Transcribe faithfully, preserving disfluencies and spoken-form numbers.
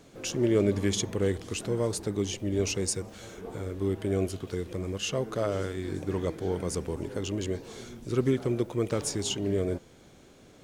trzy miliony dwieście projekt kosztował, z tego dziś milion sześćset były pieniądze tutaj od pana marszałka i druga połowa zaborni. Także myśmy zrobili tą dokumentację trzy miliony.